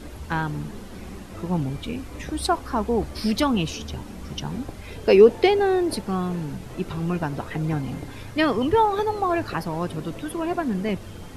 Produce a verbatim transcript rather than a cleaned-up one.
암 그건 뭐지? 추석하고 구정에 쉬죠. 구정. 그러니까 요때는 지금 이 박물관도 안 여네요. 그냥 은평 한옥마을에 가서 저도 투숙을 해 봤는데